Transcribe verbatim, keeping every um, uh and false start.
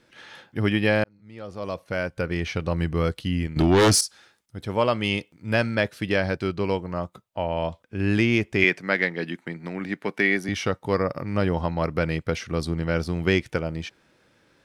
Hogy ugye mi az alapfeltevésed, amiből kiindulsz, hogyha valami nem megfigyelhető dolognak a létét megengedjük, mint null hipotézis, akkor nagyon hamar benépesül az univerzum, végtelen is.